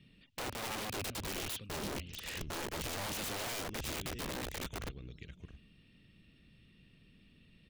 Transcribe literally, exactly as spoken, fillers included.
Cuando quieras, Curro.